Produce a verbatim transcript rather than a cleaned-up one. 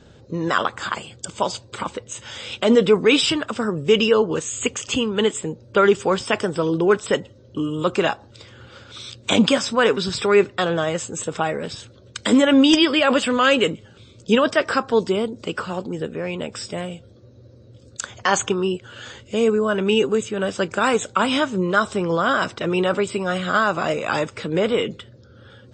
Malachi, the false prophets. And the duration of her video was sixteen minutes and thirty-four seconds. The Lord said, look it up. And guess what? It was a story of Ananias and Sapphira. And then immediately I was reminded, you know what that couple did? They called me the very next day, asking me, hey, we want to meet with you. And I was like, guys, I have nothing left. I mean, everything I have, I, I've committed.